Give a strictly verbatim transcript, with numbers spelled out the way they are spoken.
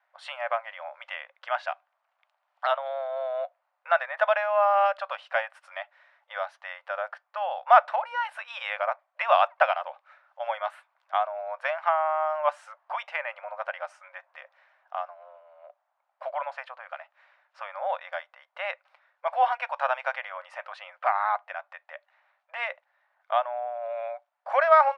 新エヴァンゲリオンを見てきました。あのー、なんでネタバレはちょっと控えつつね言わせていただくと、まあとりあえずいい映画ではあったかなと思います。あのー、前半はすっごい丁寧に物語が進んでって、あのー、心の成長というかね、そういうのを描いていて、まあ、後半結構畳みかけるように戦闘シーンバーってなってって、で、あのー、これは本